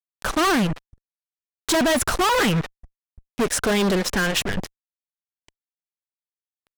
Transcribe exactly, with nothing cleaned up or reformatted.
"Climb! Jabez, climb!" he exclaimed in astonishment.